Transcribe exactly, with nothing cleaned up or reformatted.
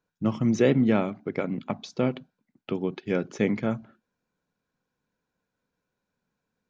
Noch im selben Jahr begann Upstart Dorothea Zenker